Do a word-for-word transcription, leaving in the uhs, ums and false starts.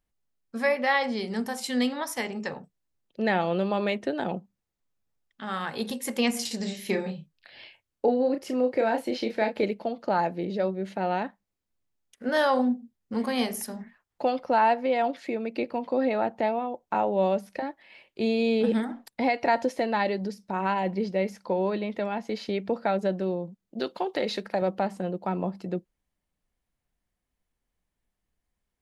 Verdade, não tá assistindo nenhuma série, então. Não, no momento não. Ah, e o que que você tem assistido de filme? O último que eu assisti foi aquele Conclave, já ouviu falar? Não, não conheço. Conclave é um filme que concorreu até ao, ao Oscar e Uhum. retrata o cenário dos padres, da escolha, então eu assisti por causa do, do contexto que estava passando com a morte do